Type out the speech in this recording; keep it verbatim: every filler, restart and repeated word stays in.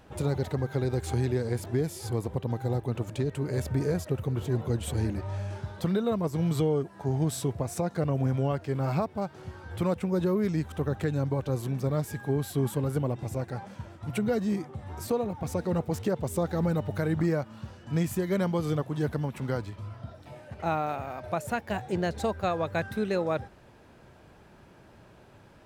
Tena katika makala ya Kiswahili ya S B S, wazapata makala kwenye tovuti yetu s b s dot com dot a u kwa Kiswahili. Tunaendelea na mazungumzo kuhusu Pasaka na umuhimu wake, na hapa tuna wachungaji wawili kutoka Kenya ambao watazungumza nasi kuhusu swala zima la Pasaka. Mchungaji, swala la Pasaka, unaposikia Pasaka ama inapokaribia, ni hisia gani ambazo zinakujia kama mchungaji? Uh, Pasaka inatoka wakati ule wa